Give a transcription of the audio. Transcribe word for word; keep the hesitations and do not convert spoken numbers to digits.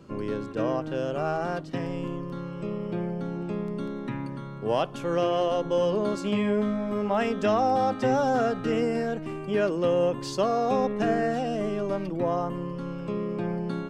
We his daughter attain. What troubles you, my daughter dear? You look so pale and wan.